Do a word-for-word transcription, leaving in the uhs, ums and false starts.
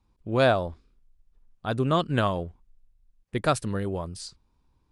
Well, I do not know. The customary ones.